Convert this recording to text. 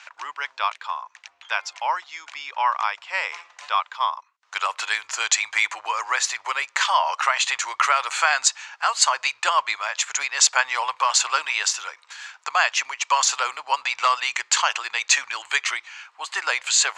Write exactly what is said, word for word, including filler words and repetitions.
rubric dot com. That's R U B R I K dot com. Good afternoon. thirteen people were arrested when a car crashed into a crowd of fans outside the derby match between Espanyol and Barcelona yesterday. The match, in which Barcelona won the La Liga title in a two nil victory, was delayed for several